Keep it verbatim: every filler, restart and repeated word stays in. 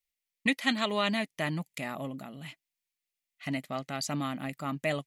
Nyt hän haluaa näyttää nukkea Olgalle. Hänet valtaa samaan aikaan pelko